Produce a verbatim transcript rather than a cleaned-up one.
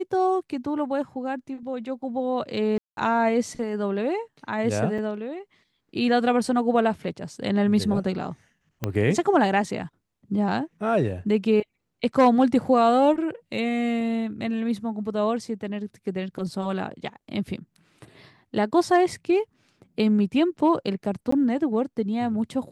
que tú lo puedes jugar, tipo, yo ocupo el A S W, ¿Ya? A S D W, y la otra persona ocupa las flechas en el mismo ¿Ya? teclado. Ok. Esa es como la gracia, ¿ya? Ah, ya. De que es como multijugador eh, en el mismo computador sin tener que tener consola, ya, en fin. La cosa es que en mi tiempo el Cartoon Network tenía Ujú. muchos